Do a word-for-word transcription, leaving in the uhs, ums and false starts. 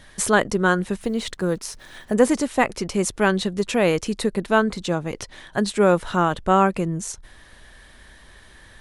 slight demand for finished goods, and as it affected his branch of the trade he took advantage of it and drove hard bargains.